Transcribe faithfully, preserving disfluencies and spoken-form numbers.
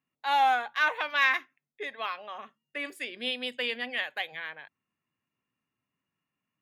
เออ อ้าว ทำไม? ผิดหวังเหรอ? ธีมสีมี มีธีมยังเนี่ยแต่งงานอะ?